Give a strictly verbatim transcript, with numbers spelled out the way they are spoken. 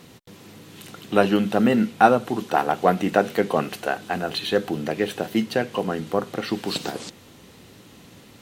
L'Ajuntament ha d'aportar la quantitat que consta en el sisè punt d'aquesta fitxa com a import pressupostat.